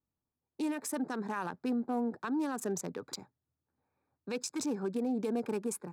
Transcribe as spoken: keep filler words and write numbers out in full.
Jinak jsem tam hrála ping-pong a měla jsem se dobře. Ve čtyři hodiny jdeme k registraci.